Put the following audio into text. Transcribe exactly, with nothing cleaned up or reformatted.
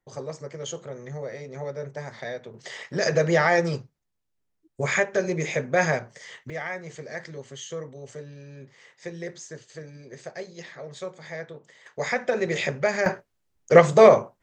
وخلصنا كده شكرا ان هو ايه، ان هو ده انتهى حياته. لا، ده بيعاني. وحتى اللي بيحبها بيعاني في الاكل وفي الشرب وفي ال... في اللبس، في ال... في اي ح- انشطه في حياته. وحتى اللي بيحبها رفضاه.